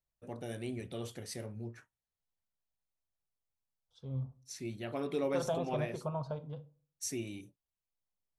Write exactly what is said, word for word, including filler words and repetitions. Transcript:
deporte de niño y todos crecieron mucho. Sí. Sí, ya cuando tú lo Pero ves también es como de, genético, ¿no? O sea, ya- sí,